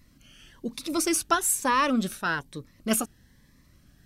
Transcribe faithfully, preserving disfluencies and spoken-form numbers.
O que vocês passaram de fato nessa